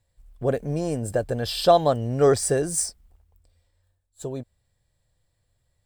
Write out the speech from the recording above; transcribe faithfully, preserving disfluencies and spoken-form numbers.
what it means that the neshama nurses. So we